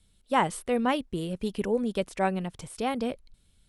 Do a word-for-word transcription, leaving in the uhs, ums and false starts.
Yes, there might be if he could only get strong enough to stand it.